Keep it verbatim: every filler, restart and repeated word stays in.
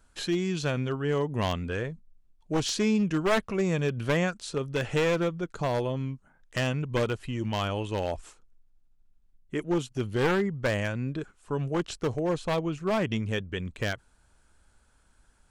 and the Rio Grande, was seen directly in advance of the head of the column and but a few miles off. It was the very band from which the horse I was riding had been captured.